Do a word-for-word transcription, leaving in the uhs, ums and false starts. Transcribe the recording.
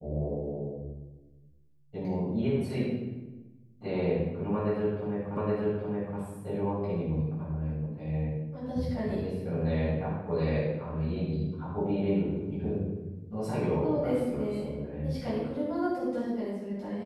おー。でも、家着いて、車でずっと寝か、車でずっと寝かせるわけにもいかないので、まあ確かに。あれですよね。抱っこで、あの、家に運び入れるっていうその作業そうでが必要ですよすね。ね。確かに車だと確かにそれ大変。